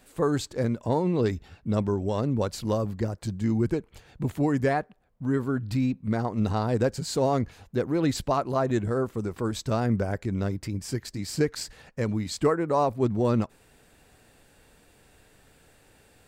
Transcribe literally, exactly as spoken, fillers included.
first and only number one, What's Love Got to Do with It? Before that, River Deep, Mountain High. That's a song that really spotlighted her for the first time back in nineteen sixty-six. And we started off with one